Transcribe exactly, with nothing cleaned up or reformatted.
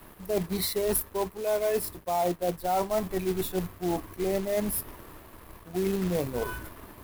The dishes, popularized by the German television cook Clemens Wilmenrod.